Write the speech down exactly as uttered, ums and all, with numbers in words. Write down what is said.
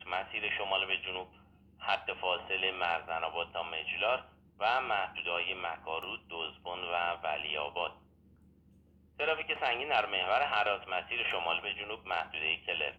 مسیر شمال به جنوب، حد فاصله مرزن‌آباد تا مجلار و محدوده‌های مکارود، دزبن و ولی‌آباد. ترافیک سنگین در محور هرات مسیر شمال به جنوب محدوده کلر.